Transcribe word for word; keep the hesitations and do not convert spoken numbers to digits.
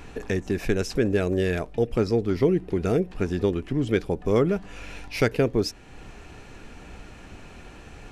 a été fait la semaine dernière en présence de Jean-Luc Moudingue, président de Toulouse Métropole. Chacun possède